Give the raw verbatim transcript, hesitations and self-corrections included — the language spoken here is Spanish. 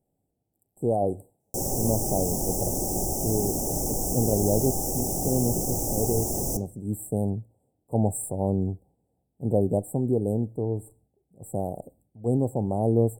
que hay más adentro, que en realidad existen estos seres que nos dicen cómo son, en realidad son violentos, o sea, buenos o malos,